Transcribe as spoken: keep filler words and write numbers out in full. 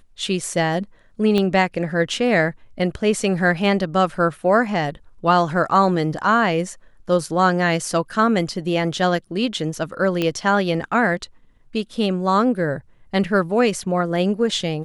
she said, leaning back in her chair and placing her hand above her forehead, while her almond eyes, those long eyes so common to the angelic legions of early Italian art, became longer, and her voice more languishing.